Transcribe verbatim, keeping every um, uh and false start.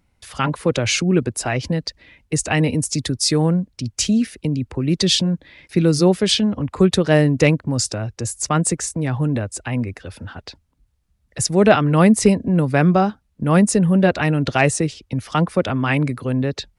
Frankfurter Schule bezeichnet, ist eine Institution, die tief in die politischen, philosophischen und kulturellen Denkmuster des zwanzigsten Jahrhunderts eingegriffen hat. Es wurde am neunzehnten November neunzehnhunderteinunddreißig in Frankfurt am Main gegründet